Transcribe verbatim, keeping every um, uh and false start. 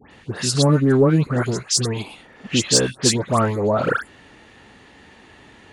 "This is one of your wedding presents to me," she said, signifying the ladder.